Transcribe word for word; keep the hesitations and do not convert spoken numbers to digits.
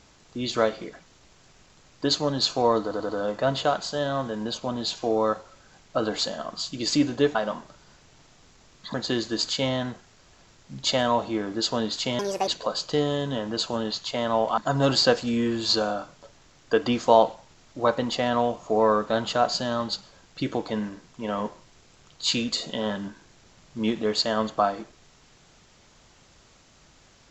these right here. This one is for the, the, the gunshot sound, and this one is for other sounds. You can see the different item. The difference is this chan channel here. This one is channel plus ten, and this one is channel. I've noticed if you use uh, the default weapon channel for gunshot sounds, people can, you know, cheat and mute their sounds by